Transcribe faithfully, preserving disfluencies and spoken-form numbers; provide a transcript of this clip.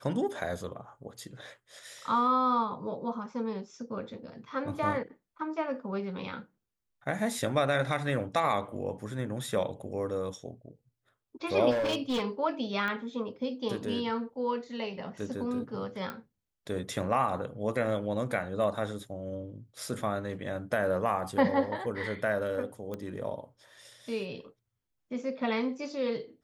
成都牌子吧，我记得。哦，我我好像没有吃过这个，他们家嗯哼，的他们家的口味怎么样？还还行吧，但是它是那种大锅，不是那种小锅的火锅。主就是你可以要点锅底呀、就是你可以点鸳对对鸯锅之类的，四宫对对对格这样。对，挺辣的。我感我能感觉到它是从四川那边带的辣椒，或者是带的火锅底料。对，就是可能就是